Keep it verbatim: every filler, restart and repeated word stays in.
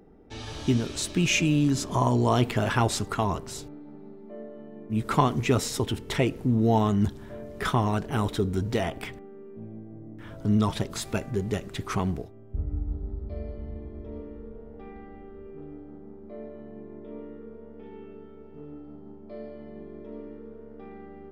You know, species are like a house of cards. You can't just sort of take one card out of the deck and not expect the deck to crumble.